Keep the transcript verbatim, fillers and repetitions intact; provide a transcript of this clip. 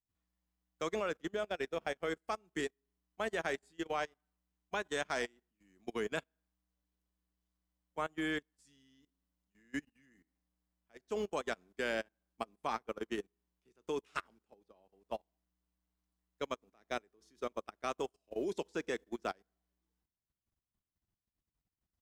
究竟我哋點樣嘅嚟到係去分別乜嘢係智慧，乜嘢係愚昧呢？關於智與愚喺中國人嘅文化嘅裏邊，其實都探討咗好多。今日同大家嚟到思想個大家都好熟悉嘅古仔。